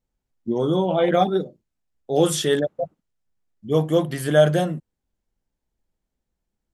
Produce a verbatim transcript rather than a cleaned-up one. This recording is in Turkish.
Yo yo hayır abi. Oğuz şeyler yok yok dizilerden